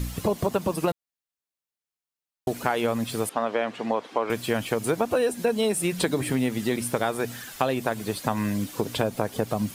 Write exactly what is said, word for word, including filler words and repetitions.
po, potem pod względem i oni się zastanawiają, czemu otworzyć i on się odzywa, to, jest, to nie jest nic, czego byśmy nie widzieli sto razy, ale i tak gdzieś tam, kurczę, takie tam